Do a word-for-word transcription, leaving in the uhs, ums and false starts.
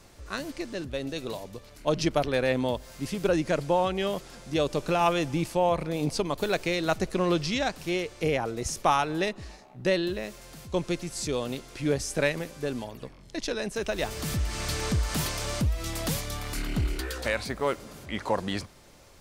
anche del Vendée Globe. Oggi parleremo di fibra di carbonio, di autoclave, di forni, insomma quella che è la tecnologia che è alle spalle delle competizioni più estreme del mondo. Eccellenza italiana. Persico, il core business